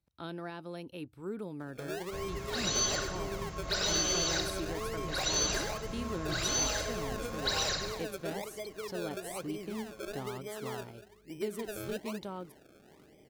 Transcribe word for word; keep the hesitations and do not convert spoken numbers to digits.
unraveling a brutal murder, he learns that children it's best to let sleeping dogs lie. Visit Sleeping Dogs